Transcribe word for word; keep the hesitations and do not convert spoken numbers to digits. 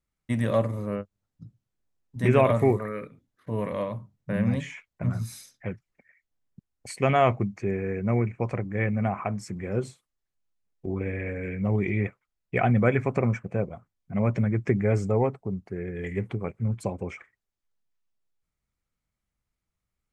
دي دي ار دي دي دي ار ار اربعة. اربعة، اه فاهمني. ماشي تمام. حلو. اصل انا كنت ناوي الفتره الجايه ان انا احدث الجهاز، وناوي ايه، يعني بقى لي فتره مش متابع. انا وقت ما جبت الجهاز دوت كنت جبته في ألفين وتسعتاشر.